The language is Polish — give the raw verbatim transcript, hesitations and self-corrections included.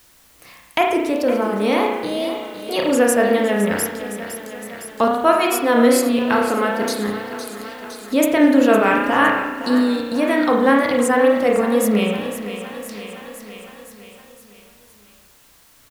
Etykietowanie i nieuzasadnione wnioski. Odpowiedź na myśli automatyczne. Jestem dużo warta i jeden oblany egzamin tego nie zmieni.